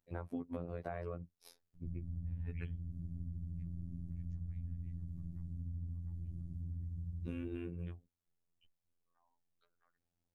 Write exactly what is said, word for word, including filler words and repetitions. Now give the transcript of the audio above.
năm phút vâng hơi tai luôn. Ừ.